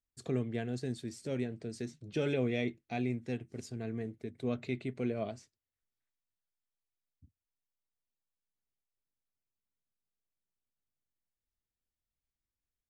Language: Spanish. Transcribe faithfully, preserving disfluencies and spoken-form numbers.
colombianos en su historia, entonces yo le voy a ir al Inter personalmente. ¿Tú a qué equipo le vas?